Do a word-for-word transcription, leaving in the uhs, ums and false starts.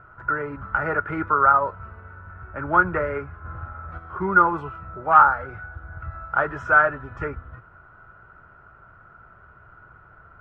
grade, I had a paper route, and one day, who knows why, I decided to take